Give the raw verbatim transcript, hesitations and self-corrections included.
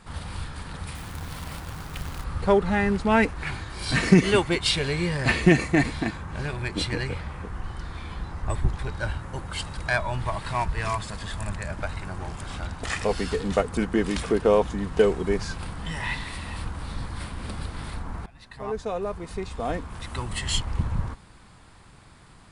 Cold hands, mate? A little bit chilly, yeah. A little bit chilly. I will put the hooks out on, but I can't be arsed. I just want to get her back in the water. So I'll be getting back to the bivvy quick after you've dealt with this. Yeah. Well, looks like a lovely fish, mate. It's gorgeous.